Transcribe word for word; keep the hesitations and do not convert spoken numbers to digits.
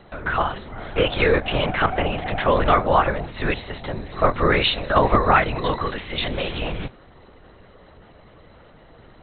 Costs. Big European companies controlling our water and sewage systems. Corporations overriding local decision-making.